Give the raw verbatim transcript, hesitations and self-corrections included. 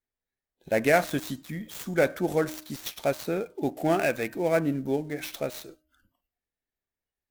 La gare se situe sous la Tucholskystraße, au coin avec Oranienburg Straße.